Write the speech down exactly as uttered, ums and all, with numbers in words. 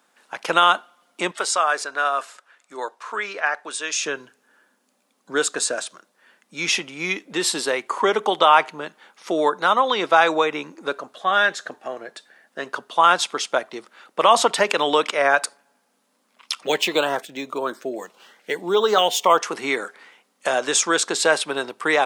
I cannot emphasize enough your pre-acquisition risk assessment. You should use, this is a critical document for not only evaluating the compliance component and compliance perspective, but also taking a look at what you're going to have to do going forward. It really all starts with here, uh, this risk assessment and the pre